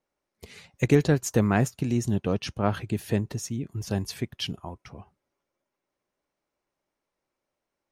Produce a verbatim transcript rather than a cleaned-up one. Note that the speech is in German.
Er gilt als der meistgelesene deutschsprachige Fantasy- und Science-Fiction-Autor.